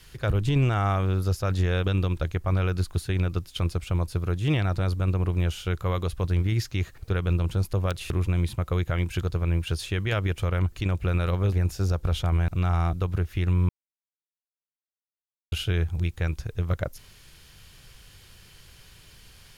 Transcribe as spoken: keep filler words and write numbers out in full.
Opieka rodzinna, w zasadzie będą takie panele dyskusyjne dotyczące przemocy w rodzinie, natomiast będą również koła gospodyń wiejskich, które będą częstować różnymi smakołykami przygotowanymi przez siebie, a wieczorem kino plenerowe, więc zapraszamy na dobry film. Pierwszy weekend wakacji.